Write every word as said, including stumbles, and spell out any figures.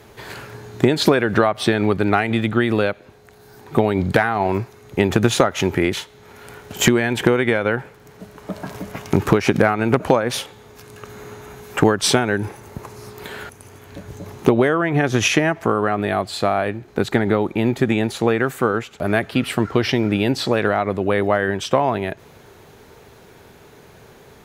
The insulator drops in with a ninety degree lip going down into the suction piece. The two ends go together and push it down into place to where it's centered. The wear ring has a chamfer around the outside that's going to go into the insulator first, and that keeps from pushing the insulator out of the way while you're installing it.